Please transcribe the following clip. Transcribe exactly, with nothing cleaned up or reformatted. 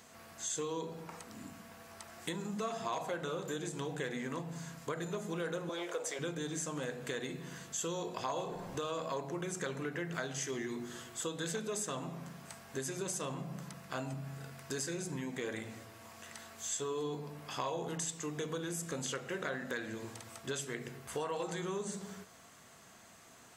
So in the half adder there is no carry, you know, but in the full adder we will consider there is some carry. So how the output is calculated, I'll show you. So this is the sum, this is the sum, and this is new carry. So how its truth table is constructed, I'll tell you. Just wait. For all zeros,